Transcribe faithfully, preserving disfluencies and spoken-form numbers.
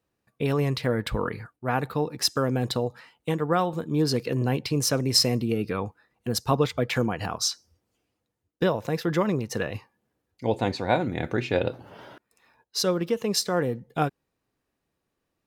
alien territory, radical, experimental, and irrelevant music in nineteen seventies San Diego, and is published by Termite House. Bill, thanks for joining me today. Well, thanks for having me. I appreciate it. So to get things started, uh,